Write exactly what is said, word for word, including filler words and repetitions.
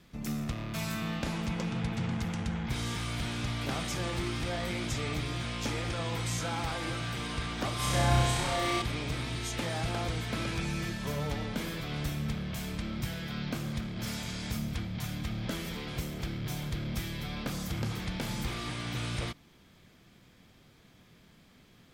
Contemplating genocide, upstairs waiting, scared of people.